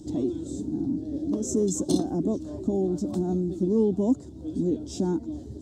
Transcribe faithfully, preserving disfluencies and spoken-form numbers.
Tapes. Um, this is a, a book called um, The Rule Book, which uh,